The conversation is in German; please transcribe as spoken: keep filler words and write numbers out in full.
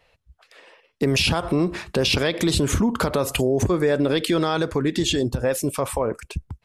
Im Schatten der schrecklichen Flutkatastrophe werden regionale politische Interessen verfolgt.